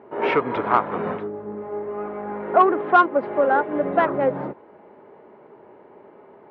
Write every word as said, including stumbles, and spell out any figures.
shouldn't have happened? Oh, the front was full up and the back had